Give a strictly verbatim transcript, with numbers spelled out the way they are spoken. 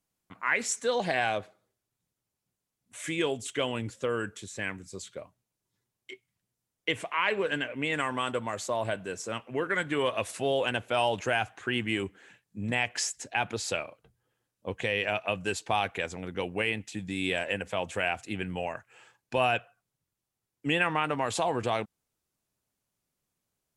I still have Fields going third to San Francisco. If I would, and me and Armando Marcel had this, and we're going to do a, a full N F L draft preview next episode, okay, uh, of this podcast. I'm going to go way into the uh, N F L draft even more. But me and Armando Marcel were talking